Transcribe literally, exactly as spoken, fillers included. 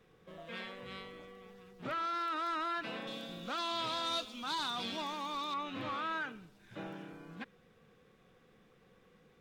Lord knows my woman.